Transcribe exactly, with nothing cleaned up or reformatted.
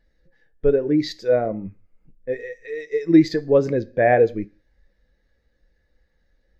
but at least um, at least it wasn't as bad as we